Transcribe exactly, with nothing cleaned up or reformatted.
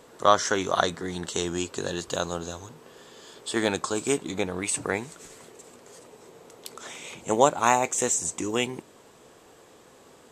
But I'll show you iGreen K B because I just downloaded that one. So you're going to click it, you're going to respring. And what iAccess is doing